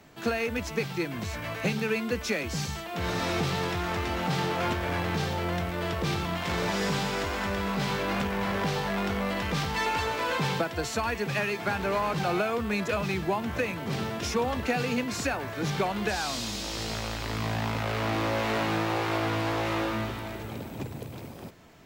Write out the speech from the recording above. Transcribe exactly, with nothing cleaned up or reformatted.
claim its victims, hindering the chase. But the sight of Eric van der Aarden alone means only one thing. Sean Kelly himself has gone down.